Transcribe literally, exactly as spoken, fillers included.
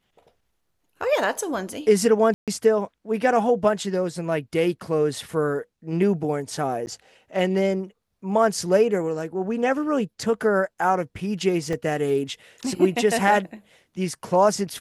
Oh, yeah, that's a onesie. Is it a onesie still? We got a whole bunch of those in like day clothes for newborn size. And then months later, we're like, well, we never really took her out of P Js at that age. So we just had these closets